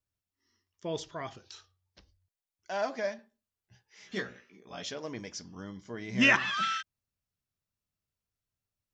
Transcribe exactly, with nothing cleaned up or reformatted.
false prophets. Uh, okay. Here, Elisha, let me make some room for you here. Yeah.